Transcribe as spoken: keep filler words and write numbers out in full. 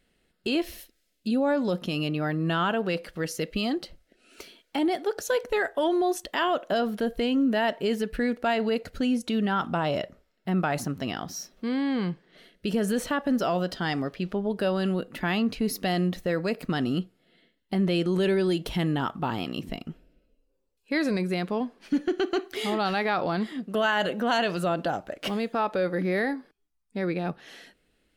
If you are looking and you are not a W I C recipient, and it looks like they're almost out of the thing that is approved by W I C, please do not buy it and buy something else. Mm. Because this happens all the time where people will go in w- trying to spend their W I C money and they literally cannot buy anything. Here's an example. Hold on, I got one. Glad glad it was on topic. Let me pop over here. Here we go.